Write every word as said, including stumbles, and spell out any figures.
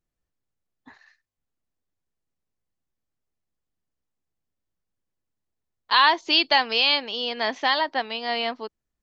Ah, sí, también. Y en la sala también habían fotos.